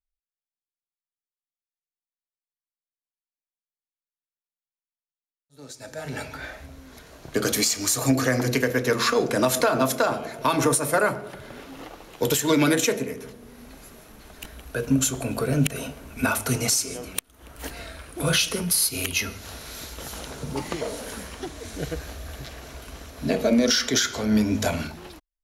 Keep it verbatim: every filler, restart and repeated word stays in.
Neperlenka. Tai kad visi mūsų konkurentai tik apie tai ir šaukia. Nafta, nafta, amžiaus afera. O tu siūlai man ir čia tylėti. Bet mūsų konkurentai naftoj nesėdi. O aš ten sėdžiu. Nepamiršk iš ko mintam.